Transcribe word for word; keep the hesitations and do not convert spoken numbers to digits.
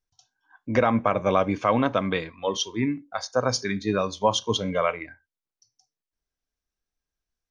Gran part de l'avifauna també, molt sovint, està restringida als boscos en galeria.